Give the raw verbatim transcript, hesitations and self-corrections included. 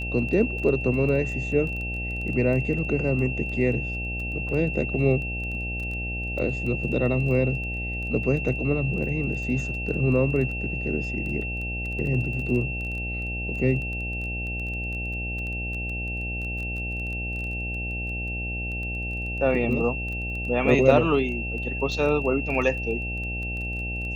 con tiempo, pero toma una decisión y mirar qué es lo que realmente quieres. No puedes estar como, a ver si no ofender a las mujeres, no puedes estar como las mujeres indecisas. Tú eres un hombre y tú tienes que decidir qué quieres en tu futuro, ¿ok? Está bien, bro. Voy a meditarlo y cualquier cosa vuelvo y te molesto, ¿eh?